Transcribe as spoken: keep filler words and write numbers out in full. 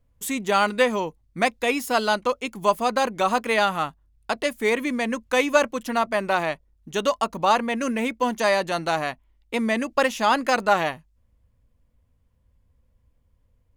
ਤੁਸੀਂ ਜਾਣਦੇ ਹੋ, ਮੈਂ ਕਈ ਸਾਲਾਂ ਤੋਂ ਇੱਕ ਵਫ਼ਾਦਾਰ ਗਾਹਕ ਰਿਹਾ ਹਾਂ, ਅਤੇ ਫਿਰ ਵੀ ਮੈਨੂੰ ਕਈ ਵਾਰ ਪੁੱਛਣਾ ਪੈਂਦਾ ਹੈ ਜਦੋਂ ਅਖ਼ਬਾਰ ਮੈਨੂੰ ਨਹੀਂ ਪਹੁੰਚਾਇਆ ਜਾਂਦਾ ਹੈ। ਇਹ ਮੈਨੂੰ ਪਰੇਸ਼ਾਨ ਕਰਦਾ ਹੈ।